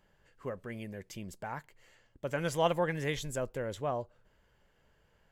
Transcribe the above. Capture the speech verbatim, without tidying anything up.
who are bringing their teams back. But then there's a lot of organizations out there as well